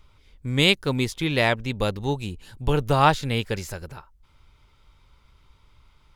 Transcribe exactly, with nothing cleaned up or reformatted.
में chemistry lab दी बदबू गी बर्दाश्त नेईं करी सकदा।